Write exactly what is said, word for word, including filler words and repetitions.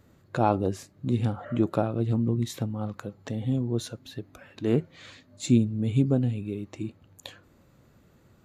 कागज़, जी हाँ, जो कागज़ हम लोग इस्तेमाल करते हैं वो सबसे पहले चीन में ही बनाई गई थी।